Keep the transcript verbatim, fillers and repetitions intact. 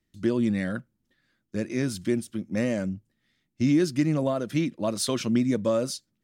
billionaire that is Vince McMahon, he is getting a lot of heat, a lot of social media buzz.